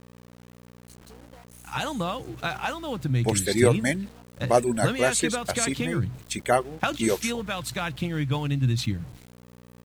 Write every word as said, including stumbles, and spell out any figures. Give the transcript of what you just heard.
I don't know. I, I don't know what to make Posteriorment, of this team. va donar classes a Sydney, Kingery. Chicago How do you feel about Scott Kingery going into this year?